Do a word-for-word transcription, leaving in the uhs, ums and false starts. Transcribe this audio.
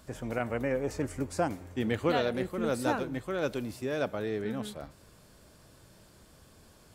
Es un gran remedio, es el Fluxan. Sí, mejora, claro, mejora, la, la, mejora la tonicidad de la pared venosa. Uh-huh.